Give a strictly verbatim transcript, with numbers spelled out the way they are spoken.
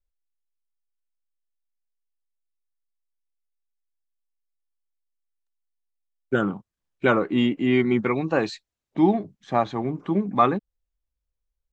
Claro, claro. Y, y mi pregunta es, tú, o sea, según tú, ¿vale?